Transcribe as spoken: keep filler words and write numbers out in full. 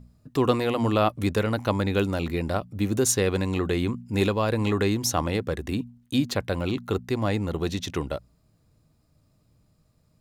രാജ്യത്തുടനീളമുള്ള വിതരണ കമ്പനികൾ നൽകേണ്ട വിവിധ സേവനങ്ങളുടെയും നിലവാരങ്ങളുടെയും സമയപരിധി ഈ ചട്ടങ്ങളിൽ കൃത്യമായി നിർവചിച്ചിട്ടുണ്ട്.